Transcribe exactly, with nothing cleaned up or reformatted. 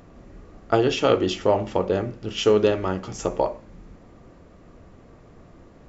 I just try to be strong for them to show them my support